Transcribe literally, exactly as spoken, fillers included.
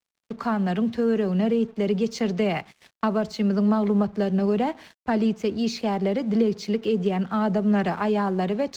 Dukanlaryň töweregine reýtleri geçirdi. Habarçymyzyň maglumatlaryna görä, polisiýa işgärleri dilekçilik edýän adamlary, aýallary we